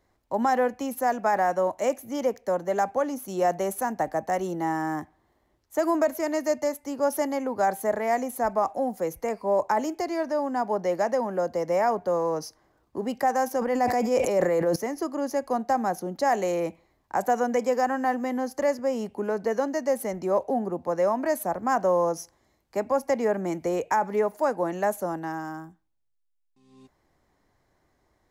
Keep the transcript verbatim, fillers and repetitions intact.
Omar Ortiz Alvarado, exdirector de la Policía de Santa Catarina. Según versiones de testigos, en el lugar se realizaba un festejo al interior de una bodega de un lote de autos, ubicada sobre la calle Herreros en su cruce con Tamazunchale, hasta donde llegaron al menos tres vehículos, de donde descendió un grupo de hombres armados, que posteriormente abrió fuego en la zona.